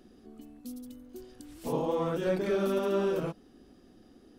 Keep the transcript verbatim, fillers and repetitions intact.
For the good